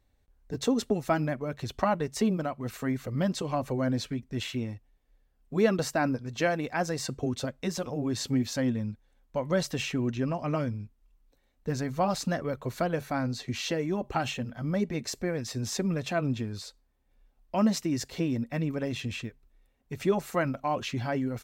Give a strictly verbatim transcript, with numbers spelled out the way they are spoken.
The TalkSport Fan Network is proudly teaming up with Free for Mental Health Awareness Week this year. We understand that the journey as a supporter isn't always smooth sailing, but rest assured you're not alone. There's a vast network of fellow fans who share your passion and may be experiencing similar challenges. Honesty is key in any relationship. If your friend asks you how you are